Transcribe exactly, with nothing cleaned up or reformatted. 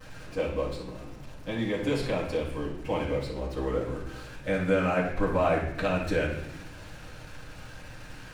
ten bucks a month. And you get this content for twenty bucks a month or whatever. And then I provide content